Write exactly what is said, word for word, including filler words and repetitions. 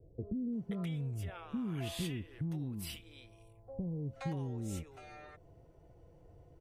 兵家事不期，报休。